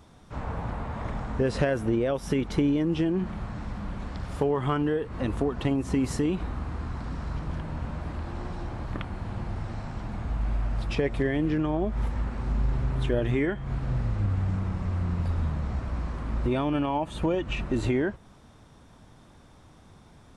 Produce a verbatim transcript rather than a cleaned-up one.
This has the L C T engine, four hundred fourteen c c. Check your engine oil. It's right here. The on and off switch is here.